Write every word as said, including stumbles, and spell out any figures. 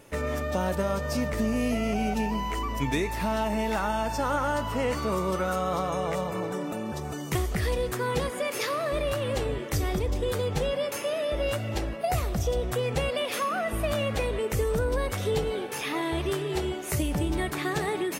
पाद चिपी देखा हेला साथे तोरा कखरी कोला से धारे चल धीरे धीरे धीरे लाजी के दिले हासे दिल तू अखी ठारी से दिन ठारू